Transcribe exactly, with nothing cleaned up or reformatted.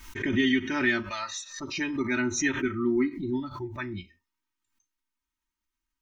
cerca di aiutare Abbas facendo garanzia per lui in una compagnia.